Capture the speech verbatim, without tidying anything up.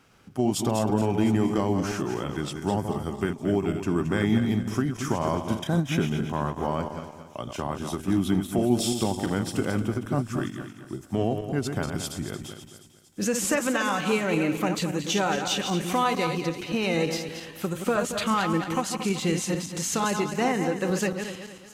Pornstar Ronaldinho Gaúcho and his brother have been ordered to remain in pre-trial detention in Paraguay on charges of using false documents to enter the country. With more, here's Kenneth Beard. It was a seven-hour hearing in front of the judge. On Friday, he'd appeared for the first time, and prosecutors had decided then that there was a